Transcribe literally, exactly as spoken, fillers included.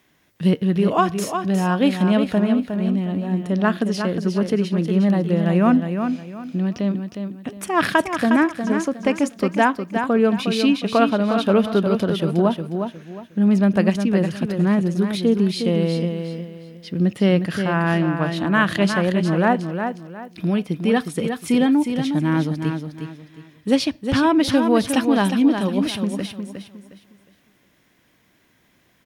ולראות ולהעריך, אני הרבה פעמים, אני אתן לך את זה שזוגות שלי שמגיעים אליי בהיריון, אני אומרת להם, הצעה אחת קטנה, זה לעשות טקס תודה כל יום שישי, שכל אחד אומר שלוש תודות על השבוע, ולא מזמן פגשתי באיזה חתונה, איזה זוג שלי שבאמת ככה, שנה אחרי שהילד נולד, אמרו לי, תדעי לך, זה הציל לנו את השנה הזאת. זה שפעם בשבוע הצלחנו להרים את הראש מזה.